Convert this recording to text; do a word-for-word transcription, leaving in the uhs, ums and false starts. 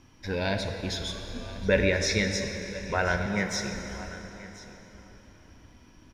Ciudades o pisos, berriasiense, balaniense.